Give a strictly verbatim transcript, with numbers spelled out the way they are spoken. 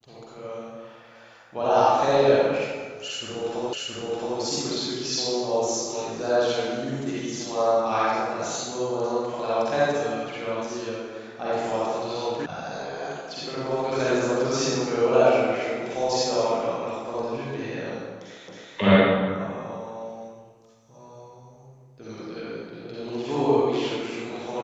Donc euh, voilà, après, euh, je, je, peux comprendre, je peux comprendre aussi que ceux qui sont dans, dans les âges limites et qui sont à, par exemple à six mois ou un an pour la retraite, euh, tu leur dis euh, ah, il faut attendre deux ans de plus. Euh, tu peux comprendre que ça les embête aussi, donc euh, voilà, je, je comprends aussi leur, leur, leur point de vue, mais euh, ouais. euh, de, de, de, de mon niveau, oui, je, je comprends.